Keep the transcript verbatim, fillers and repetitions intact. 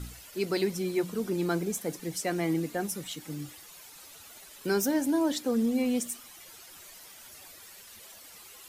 ибо люди ее круга не могли стать профессиональными танцовщиками. Но Зоя знала, что у нее есть